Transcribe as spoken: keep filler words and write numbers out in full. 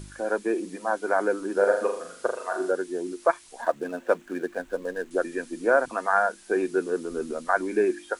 كهربائي بمعزل على الإدارات الأخرى مع الإدارة الجهوية للفحص، وحبينا نثبتوا إذا كان ثم ناس خارجين في ديار. احنا مع السيد مع الولاية في الشق